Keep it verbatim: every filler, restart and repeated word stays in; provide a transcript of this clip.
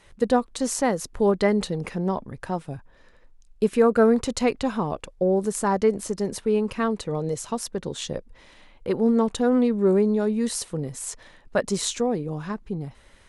The doctor says poor Denton cannot recover. If you're going to take to heart all the sad incidents we encounter on this hospital ship, it will not only ruin your usefulness, but destroy your happiness.